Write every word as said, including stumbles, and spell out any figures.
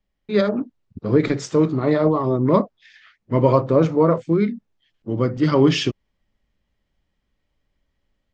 قوي. لو هي كانت استوت معايا قوي على النار، ما بغطيهاش بورق فويل، وبديها وش